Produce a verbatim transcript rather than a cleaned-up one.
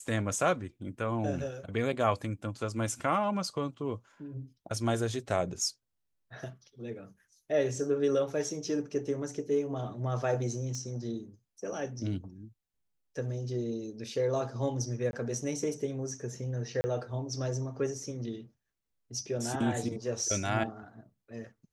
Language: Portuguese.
tema, sabe? Então, Aham. é bem legal. Tem tanto as mais calmas quanto Hum, as mais agitadas. que legal. É, isso do vilão faz sentido, porque tem umas que tem uma, uma vibezinha assim de, sei lá, de Uhum. também de do Sherlock Holmes me veio à cabeça. Nem sei se tem música assim no Sherlock Holmes, mas uma coisa assim de Sim, espionagem, sim, de ass- espionagem. uma, é.